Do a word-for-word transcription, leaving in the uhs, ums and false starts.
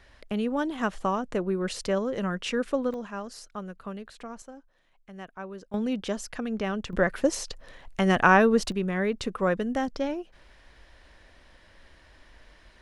Anyone have thought that we were still in our cheerful little house on the Königstrasse, and that I was only just coming down to breakfast, and that I was to be married to Gräuben that day?